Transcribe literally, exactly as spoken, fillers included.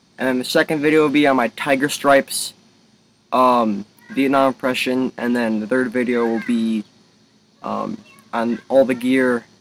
And then the second video will be on my Tiger Stripes um, Vietnam impression, and then the third video will be um, on all the gear